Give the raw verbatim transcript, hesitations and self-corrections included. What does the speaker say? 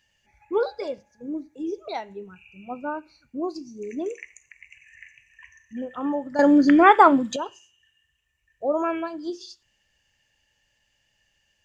Muz da ezdim. Muz ezmeyen bir madde. Muza, muz yiyelim. Ama o kadar muzu nereden bulacağız? Ormandan geç.